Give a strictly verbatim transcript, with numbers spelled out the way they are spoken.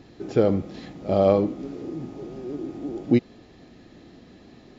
Um, uh,